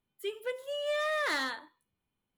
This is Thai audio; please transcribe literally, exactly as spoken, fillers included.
จริงปะเนี่ย